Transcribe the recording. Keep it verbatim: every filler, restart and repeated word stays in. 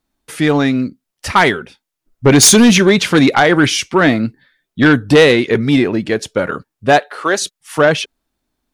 feeling tired. But as soon as you reach for the Irish Spring, your day immediately gets better. That crisp, fresh